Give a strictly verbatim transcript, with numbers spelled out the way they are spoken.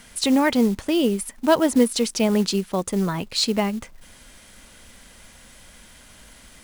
Mister Norton, please, what was Mister Stanley G. Fulton like? She begged.